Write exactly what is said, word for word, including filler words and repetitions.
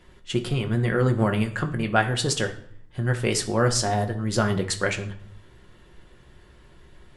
She came in the early morning accompanied by her sister, and her face wore a sad and resigned expression.